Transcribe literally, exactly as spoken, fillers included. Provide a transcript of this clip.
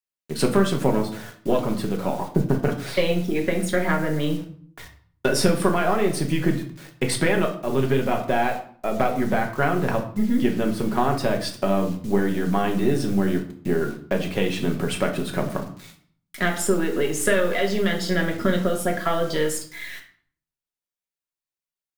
So first and foremost, welcome to the call. Thank you. Thanks for having me. So for my audience, if you could expand a little bit about that, about your background to help mm-hmm. give them some context of where your mind is and where your, your education and perspectives come from. Absolutely. So as you mentioned, I'm a clinical psychologist.